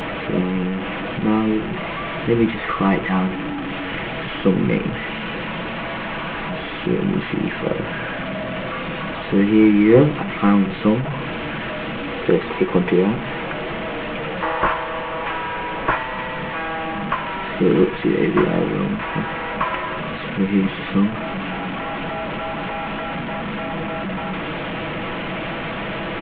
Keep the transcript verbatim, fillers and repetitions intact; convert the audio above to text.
So now let me just write down some names. So let me see first. So here you go, I found some. So let's click onto that. So let's see A B I room. So here's the song.